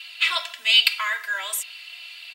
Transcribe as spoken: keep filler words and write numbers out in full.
help make our girls